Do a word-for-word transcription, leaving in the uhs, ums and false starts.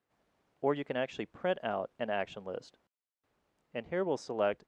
or you can actually print out an action list. And here we'll select